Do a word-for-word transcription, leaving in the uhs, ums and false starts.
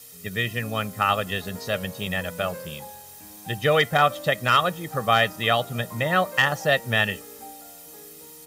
Division One colleges, and seventeen N F L teams. The Joey Pouch technology provides the ultimate mail asset management.